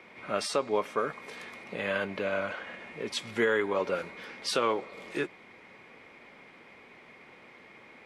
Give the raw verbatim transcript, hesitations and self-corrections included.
uh, subwoofer, and uh, it's very well done. So it